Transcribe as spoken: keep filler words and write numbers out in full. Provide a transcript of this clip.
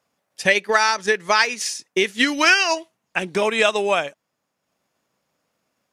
Take Rob's advice, if you will, and go the other way.